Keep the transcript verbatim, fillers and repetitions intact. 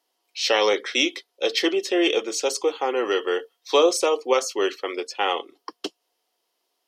Charlotte Creek, a tributary of the Susquehanna River, flows southwestward from the town.